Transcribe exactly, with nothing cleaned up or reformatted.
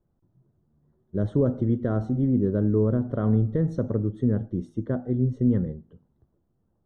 La sua attività si divide da allora tra un'intensa produzione artistica e l'insegnamento.